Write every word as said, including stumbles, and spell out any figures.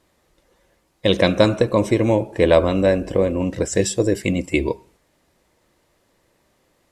El cantante confirmó que la banda entró en un receso definitivo.